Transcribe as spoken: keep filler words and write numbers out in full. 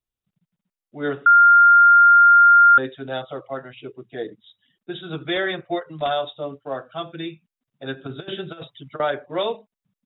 we're to announce our partnership with Cadence. This is a very important milestone for our company, and it positions us to drive growth